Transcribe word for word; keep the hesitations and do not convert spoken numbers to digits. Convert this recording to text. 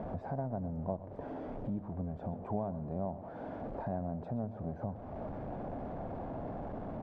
살아가는 것, 이 부분을 저, 좋아하는데요. 다양한 채널 속에서